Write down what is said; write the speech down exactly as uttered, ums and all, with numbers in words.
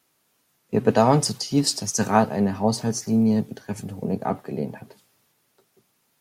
Wir bedauern zutiefst, dass der Rat eine Haushaltslinie betreffend Honig abgelehnt hat.